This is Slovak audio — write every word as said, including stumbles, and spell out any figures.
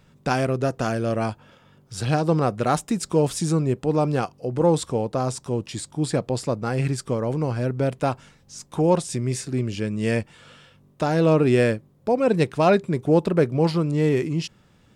Tyroda Taylora. Vzhľadom na drastickú off-season je podľa mňa obrovskou otázkou, či skúsia poslať na ihrisko rovno Herberta, skôr si myslím, že nie. Taylor je pomerne kvalitný quarterback, možno nie je inš...